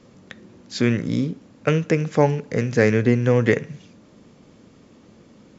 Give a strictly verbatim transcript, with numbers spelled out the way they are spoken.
Sun Yee Ng Teng Fong and Zainudin Nordin